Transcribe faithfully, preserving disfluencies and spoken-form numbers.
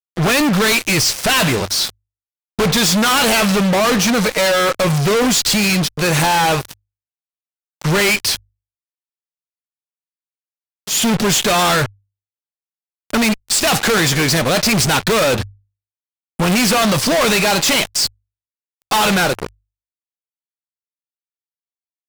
when great, is fabulous, but does not have the margin of error of those teams that have great superstar. I mean, Steph Curry's a good example. That team's not good. When he's on the floor, they got a chance. Automatically.